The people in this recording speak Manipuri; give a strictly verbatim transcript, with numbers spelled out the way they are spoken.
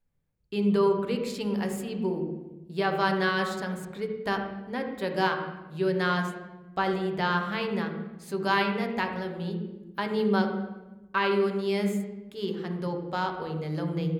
ꯏꯟꯗꯣ ꯒ꯭ꯔꯤꯛꯁꯤꯡ ꯑꯁꯤꯕꯨ ꯌꯥꯚꯥꯅꯥꯁ ꯁꯪꯁꯀ꯭ꯔꯤꯠꯇ ꯅꯠꯇ꯭ꯔꯒ ꯌꯣꯅꯥꯁ ꯄꯥꯂꯤꯗ ꯍꯥꯏꯅ ꯁꯨꯒꯥꯏꯅ ꯇꯥꯛꯂꯝꯃꯤ, ꯑꯅꯤꯃꯛ ꯑꯥꯏꯑꯣꯅꯤꯌꯁ ꯀꯤ ꯍꯟꯗꯣꯛꯄ ꯑꯣꯏꯅ ꯂꯧꯅꯩ꯫